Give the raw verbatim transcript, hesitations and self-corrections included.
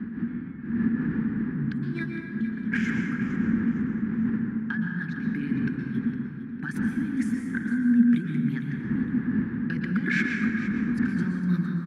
Дуня не шок. Однажды перед Дуней поставили странный предмет. «Это горшок», — сказала мама.